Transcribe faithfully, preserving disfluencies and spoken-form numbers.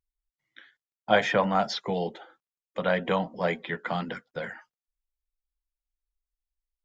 I shall not scold, but I don't like your conduct there.